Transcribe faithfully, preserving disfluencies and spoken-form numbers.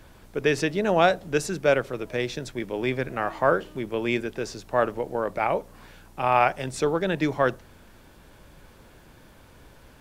But they said, you know what, this is better for the patients. We believe it in our heart. We believe that this is part of what we're about. Uh, and so we're going to do hard